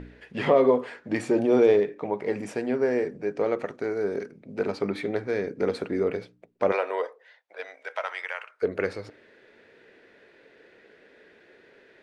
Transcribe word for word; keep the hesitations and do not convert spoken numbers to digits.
Yo hago diseño de, como que el diseño de, de toda la parte de, de las soluciones de, de los servidores para la nube, de, de para migrar de empresas.